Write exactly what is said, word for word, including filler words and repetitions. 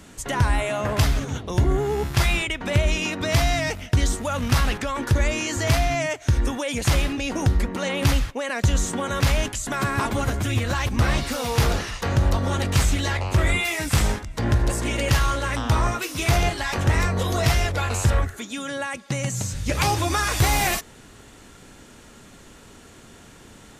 style. Ooh, pretty baby, this world might have gone crazy. The way you save me, who could blame me when I just wanna make you smile? I wanna do you like Michael, I wanna kiss you like Prince. Let's get it on like Marvin Gaye, like Hathaway. Write a song for you like this. You're over my head.